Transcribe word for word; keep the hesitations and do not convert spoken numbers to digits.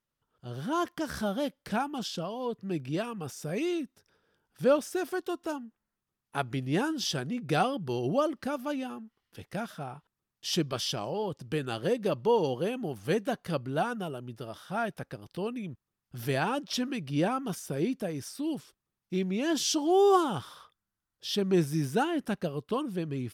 רק אחרי כמה שעות מגיעה משאית ואוספת אותם. הבניין שאני גר בו הוא על קו הים, וככה שבשעות בין הרגע בו עורם עובד הקבלן על המדרכה את הקרטונים, ועד שמגיעה משאית האיסוף, אם יש רוח שמזיזה את הקרטון ומעיפה